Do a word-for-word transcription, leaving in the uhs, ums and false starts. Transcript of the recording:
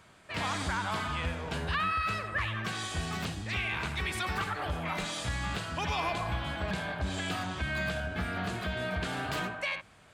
One right on you. All right. Yeah, give me some rock and roll. Hubba hubba.